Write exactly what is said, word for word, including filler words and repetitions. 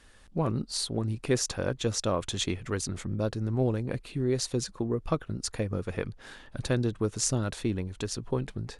Once, when he kissed her just after she had risen from bed in the morning, a curious physical repugnance came over him, attended with a sad feeling of disappointment.